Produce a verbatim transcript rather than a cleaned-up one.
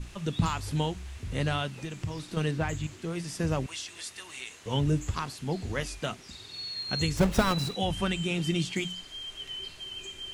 of the Pop Smoke and uh, did a post on his I G stories that says, "I wish you were still here. Long live Pop Smoke, rest up." I think sometimes it's all fun and games in these streets.